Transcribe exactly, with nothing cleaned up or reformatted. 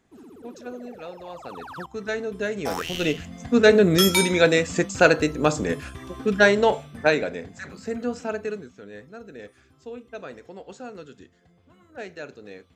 こちらのね、ラウンドワンさんね、特大の台にはね、本当に特大のぬいぐるみがね、設置されていますね。特大の台がね、全部占領されてるんですよね。なのでね、そういった場合ね、このおしゃれの女児、本来であるとね、